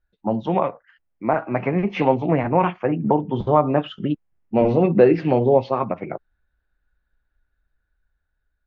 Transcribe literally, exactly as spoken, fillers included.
منظومه ما ما كانتش منظومه، يعني هو راح فريق برضه ظهر نفسه بيه. منظومه باريس منظومه صعبه في الأول.